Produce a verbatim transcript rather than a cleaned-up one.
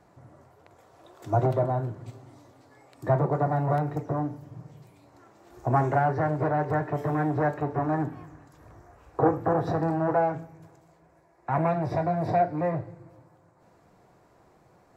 Madidanan gadugodanan wang kitong aman razan jeraja kitungan ja kitungan kultur seni muda aman sadang saat le